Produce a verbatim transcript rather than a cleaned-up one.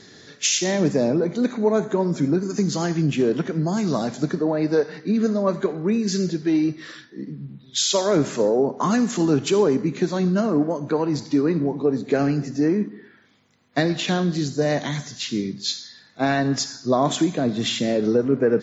Share with them, look, look at what I've gone through, look at the things I've endured, look at my life, look at the way that even though I've got reason to be sorrowful, I'm full of joy because I know what God is doing, what God is going to do. And he challenges their attitudes. And last week I just shared a little bit of